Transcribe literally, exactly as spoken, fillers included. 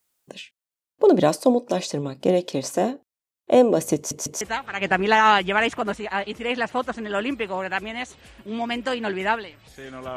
Bunu biraz somutlaştırmak gerekirse en basit. Para que también la llevarais cuando hicierais las fotos en el Olímpico, que también es un momento inolvidable.